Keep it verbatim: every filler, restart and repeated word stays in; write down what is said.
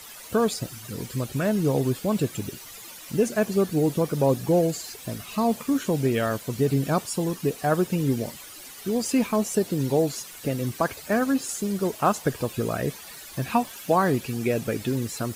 person, the ultimate man you always wanted to be. In this episode we'll talk about goals and how crucial they are for getting absolutely everything you want. You will see how setting goals can impact every single aspect of your life and how far you can get by doing something